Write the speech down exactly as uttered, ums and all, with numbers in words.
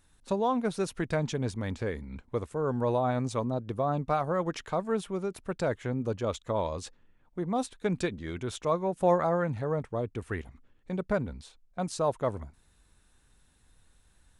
So long as this pretension is maintained, with a firm reliance on that divine power which covers with its protection the just cause, we must continue to struggle for our inherent right to freedom, independence, and self-government.